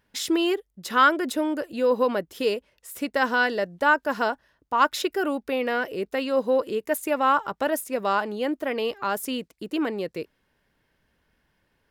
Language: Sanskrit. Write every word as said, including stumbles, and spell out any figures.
कश्मीर् झाङ्गझुङ्ग् योः मध्ये स्थितः लद्दाखः पाक्षिकरूपेण एतयोः एकस्य वा अपरस्य वा नियन्त्रणे आसीत् इति मन्यते।